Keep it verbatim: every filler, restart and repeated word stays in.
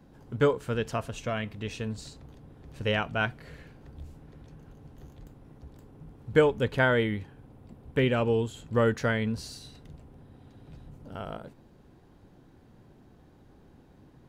built for the tough Australian conditions, for the outback. Built to carry B doubles, road trains, uh,